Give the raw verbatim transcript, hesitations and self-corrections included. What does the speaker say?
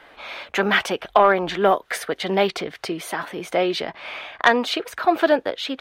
dramatic orange locks which are native to Southeast Asia, and she was confident that she'd